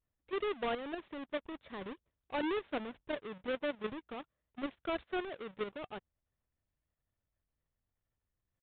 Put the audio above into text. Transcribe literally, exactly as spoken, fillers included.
ତେବେ ବୟନ ଶିଳ୍ପକୁ ଛାଡ଼ି ଅନ୍ୟ ସମସ୍ତ ଉଦ୍ୟୋଗଗୁଡ଼ିକ ନିଷ୍କର୍ଷଣ ଉଦ୍ୟୋଗ ଅଟେ।